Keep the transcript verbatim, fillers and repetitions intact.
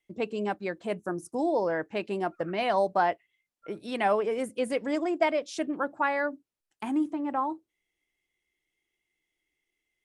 picking up your kid from school or picking up the mail, but you know, is, is it really that it shouldn't require anything at all?